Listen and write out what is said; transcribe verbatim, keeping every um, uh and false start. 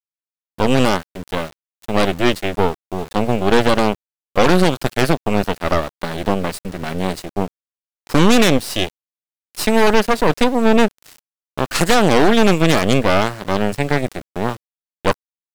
너무나 진짜 주말이 늘 즐거웠고 전국 노래자랑 어려서부터 계속 보면서 자라왔다 이런 말씀들 많이 하시고 국민 엠씨 칭호를 사실 어떻게 보면은 가장 어울리는 분이 아닌가라는 생각이 들고요.